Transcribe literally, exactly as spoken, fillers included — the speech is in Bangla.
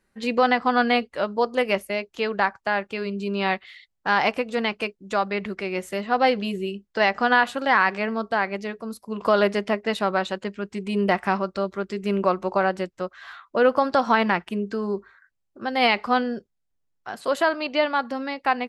জীবন এখন অনেক আহ, বদলে গেছে, কেউ ডাক্তার, কেউ ইঞ্জিনিয়ার, এক একজন এক এক জবে ঢুকে গেছে, সবাই বিজি। তো এখন আসলে আগের মতো, আগে যেরকম স্কুল কলেজে থাকতে সবার সাথে প্রতিদিন দেখা হতো, প্রতিদিন গল্প করা যেত, ওরকম তো হয় না। কিন্তু মানে এখন সোশ্যাল মিডিয়ার মাধ্যমে কানেক্ট